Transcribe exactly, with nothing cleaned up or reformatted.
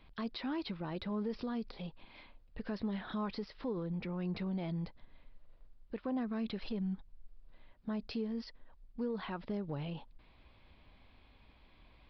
I try to write all this lightly, because my heart is full and drawing to an end. But when I write of him, my tears will have their way.